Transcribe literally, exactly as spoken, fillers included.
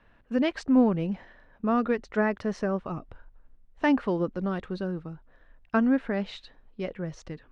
The next morning Margaret dragged herself up, thankful that the night was over, unrefreshed yet rested.